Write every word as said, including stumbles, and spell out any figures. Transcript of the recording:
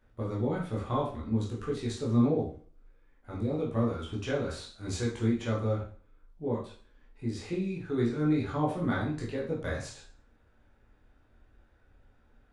But the wife of Halfman was the prettiest of them all, and the other brothers were jealous and said to each other, "What, is he who is only half a man to get the best?"